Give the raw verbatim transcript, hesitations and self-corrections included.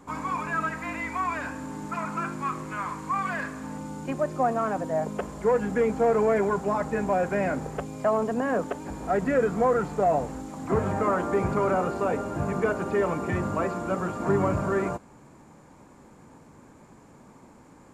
We're moving, L A P D, move it! No, let's bust now. Move it! Steve, what's going on over there? George is being towed away and we're blocked in by a van. Tell him to move. I did. His motor's stalled. George's car is being towed out of sight. You've got to tail him, Kate. License number is three one three.